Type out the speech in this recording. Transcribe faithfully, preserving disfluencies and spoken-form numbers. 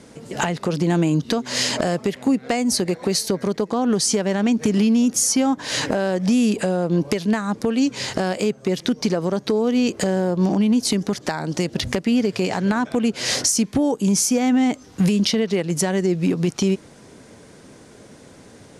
Ha il coordinamento, eh, per cui penso che questo protocollo sia veramente l'inizio eh, di eh, per Napoli eh, e per tutti i lavoratori eh, un inizio importante per capire che a Napoli si può insieme vincere e realizzare degli obiettivi.